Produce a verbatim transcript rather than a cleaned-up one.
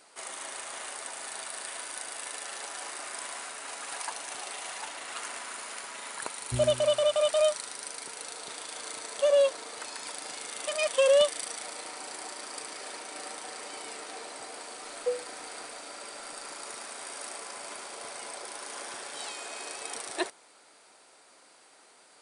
Kitty, kitty, kitty, kitty, kitty. Kitty. Come here, kitty.